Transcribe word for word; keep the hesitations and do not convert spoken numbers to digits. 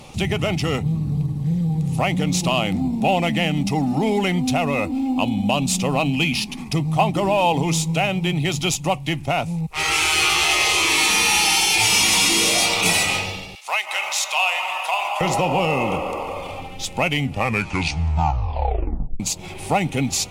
Adventure. Frankenstein, born again to rule in terror, a monster unleashed to conquer all who stand in his destructive path. Frankenstein conquers the world, spreading panic as Frankenstein.